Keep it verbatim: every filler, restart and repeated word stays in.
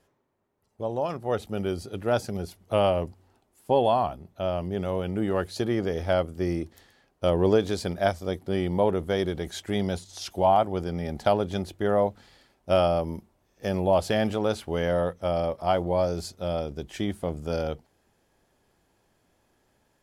Well, law enforcement is addressing this uh, full on. Um, you know, in New York City, they have the uh, religious and ethnically motivated extremist squad within the Intelligence Bureau. Um, in Los Angeles, where uh, I was uh, the chief of the